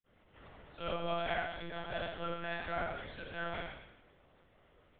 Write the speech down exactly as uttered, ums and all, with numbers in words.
So, uh,